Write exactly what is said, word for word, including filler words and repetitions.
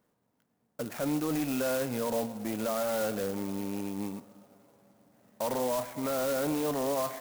الحمد لله رب العالمين الرحمن الرحيم